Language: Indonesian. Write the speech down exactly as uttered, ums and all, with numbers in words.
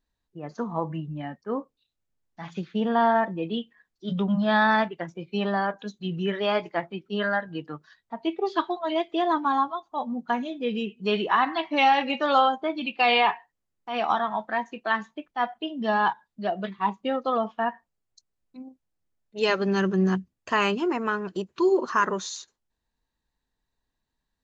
Dia tuh hobinya tuh ngasih filler. Jadi hidungnya dikasih filler, terus bibirnya dikasih filler gitu. Tapi terus aku ngeliat dia lama-lama kok mukanya jadi jadi aneh ya gitu loh. Saya jadi kayak kayak orang operasi plastik tapi nggak nggak berhasil tuh loh, Feb. Hmm. Iya benar-benar. Kayaknya memang itu harus